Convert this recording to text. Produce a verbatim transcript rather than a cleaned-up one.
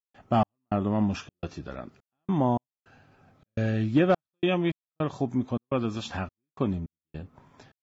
و مردم هم مشکلاتی دارن. اما یه وقتی هم یه کار خوب میکنه باید ازش تقدیر کنیم دیگه.